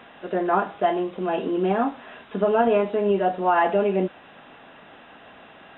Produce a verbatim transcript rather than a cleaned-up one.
but they're not sending to my email. So if I'm not answering you, that's why. I don't even